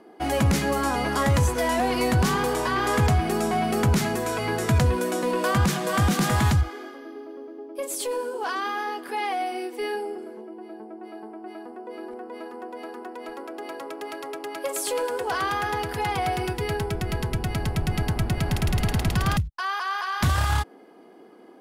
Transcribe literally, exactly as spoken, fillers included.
It's true, I crave you. It's true, I crave you. I, I, I